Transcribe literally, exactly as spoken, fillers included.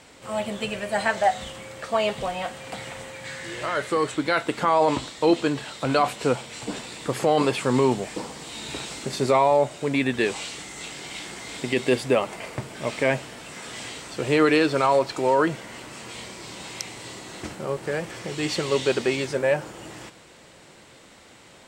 All I can think of is I have that clamp lamp. Alright folks, we got the column opened enough to perform this removal. This is all we need to do to get this done. Okay? So here it is in all its glory. Okay, a decent little bit of bees in there.